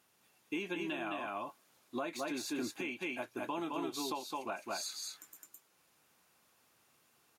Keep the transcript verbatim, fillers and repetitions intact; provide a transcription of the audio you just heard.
even, even now, now Lakesters compete, compete at the Bonneville Salt, Salt Flats. Flats.